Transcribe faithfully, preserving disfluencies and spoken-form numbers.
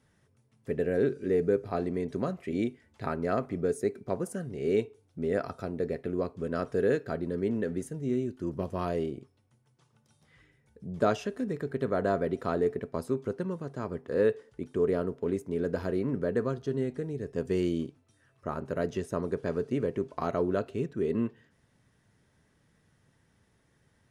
Federal labour පාර්ලිමේන්තු මන්ත්‍රී ටාන්යා පිබර්සෙක් පවසන්නේ මෙය අඛණ්ඩ ගැටලුවක් වන අතර කඩිනමින් විසඳිය යුතු බවයි. දශක දෙකකට වඩා වැඩි කාලයකට පසු ප්‍රථම වතාවට වික්ටෝරියානු පොලිස් නිලධාරීන් වැඩ වර්ජනයක නිරත වෙයි. ප්‍රාන්ත රාජ්‍ය සමග පැවති වැටුප් ආරවුලක් හේතුවෙන්